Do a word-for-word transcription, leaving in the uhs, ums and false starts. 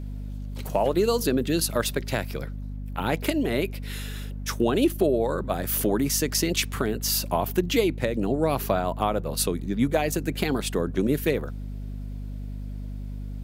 The quality of those images are spectacular. I can make twenty-four by forty-six inch prints off the JPEG, no RAW file, out of those. So you guys at the camera store, do me a favor.